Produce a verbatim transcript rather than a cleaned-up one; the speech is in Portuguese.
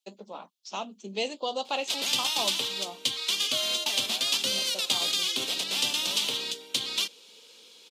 lá, sabe? De vez em quando aparecem uns famosos, ó.